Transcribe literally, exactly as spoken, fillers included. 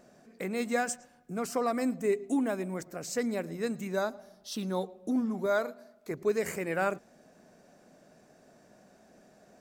En ellas, no solamente una de nuestras señas de identidad, sino un lugar que puede generar